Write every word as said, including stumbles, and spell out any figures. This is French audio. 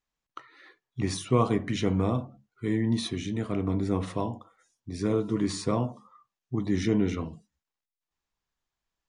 Les soirées pyjama réunissent généralement des enfants, des adolescents ou des jeunes gens.